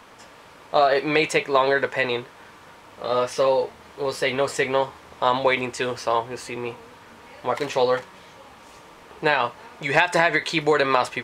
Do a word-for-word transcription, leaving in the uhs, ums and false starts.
Uh, it may take longer depending. Uh, so we'll say no signal. I'm waiting to, so you'll see me. My controller. Now, you have to have your keyboard and mouse, people.